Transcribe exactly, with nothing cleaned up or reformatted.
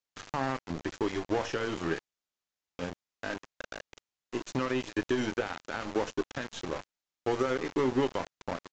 harden before you wash over it. And, and it's not easy to do that and wash the pencil off, although it will rub off quite